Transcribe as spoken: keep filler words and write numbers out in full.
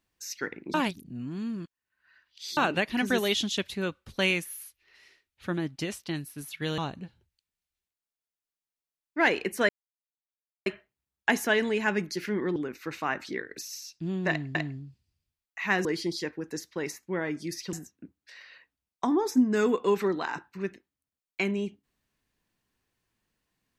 strange. Ah, mm. Yeah, that kind of relationship to a place from a distance is really odd. Right. It's like, like I suddenly have a different relationship for five years mm. that has a relationship with this place where I used to almost no overlap with any